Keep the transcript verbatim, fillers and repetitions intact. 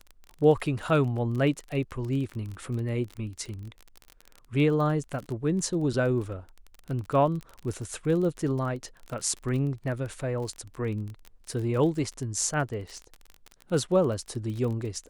walking home one late April evening from an aid meeting, realised that the winter was over and gone with the thrill of delight that spring never fails to bring to the oldest and saddest, as well as to the youngest